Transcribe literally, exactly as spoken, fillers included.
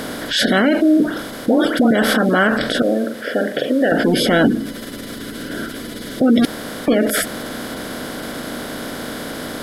Schreiben und in der Vermarktung von Kinderbüchern. Und jetzt